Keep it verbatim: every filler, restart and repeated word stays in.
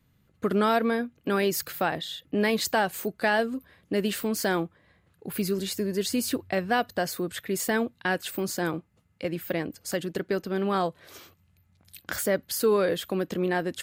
Por norma, não é isso que faz. Nem está focado na disfunção. O fisiologista do exercício adapta a sua prescrição à disfunção. É diferente. Ou seja, o terapeuta manual recebe pessoas com uma determinada